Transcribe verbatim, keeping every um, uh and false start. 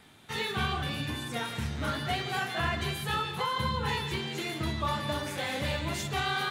De Maurícia, mantemos a tradição, com etite no cordão seremos tão.